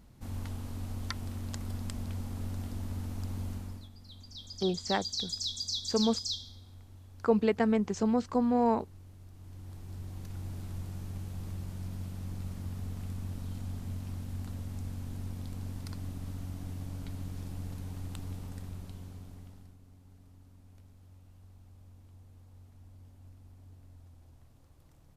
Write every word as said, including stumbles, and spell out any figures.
Exacto. Somos completamente, somos como,